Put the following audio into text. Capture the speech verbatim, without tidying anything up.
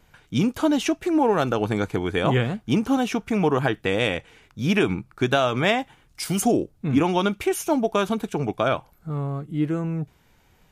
인터넷 쇼핑몰을 한다고 생각해 보세요. 예. 인터넷 쇼핑몰을 할 때 이름, 그다음에 주소 음. 이런 거는 필수 정보일까요? 선택 정보일까요? 어, 이름,